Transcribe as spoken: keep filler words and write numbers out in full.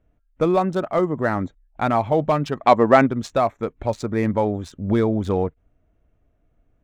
the London Overground, and a whole bunch of other random stuff that possibly involves wheels or